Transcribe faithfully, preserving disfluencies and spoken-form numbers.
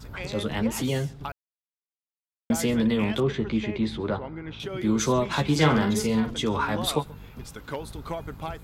叫做 M C N。M C N 的内容都是低质低俗的，比如说 Papi 酱的 M C N 就还不错。